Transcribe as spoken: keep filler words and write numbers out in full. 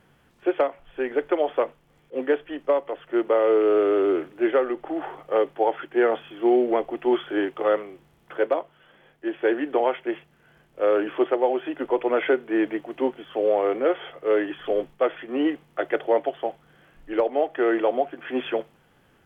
C'est ça, c'est exactement ça. On gaspille pas parce que bah, euh, déjà le coût euh, pour affûter un ciseau ou un couteau, c'est quand même très bas et ça évite d'en racheter. Euh, il faut savoir aussi que quand on achète des, des couteaux qui sont euh, neufs, euh, ils sont pas finis à quatre-vingts pour cent. Il leur manque, euh, il leur manque une finition.